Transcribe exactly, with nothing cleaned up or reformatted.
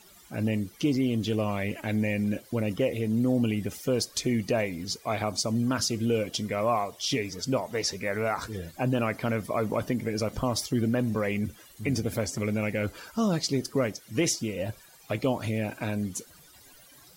and then giddy in July. And then when I get here, normally the first two days, I have some massive lurch and go, oh, Jesus, not this again. Yeah. And then I kind of, I, I think of it as I pass through the membrane mm. into the festival, and then I go, oh, actually, it's great. This year, I got here and